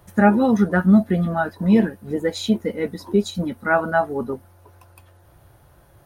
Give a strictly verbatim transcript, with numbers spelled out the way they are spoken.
Острова уже давно принимают меры для защиты и обеспечения права на воду.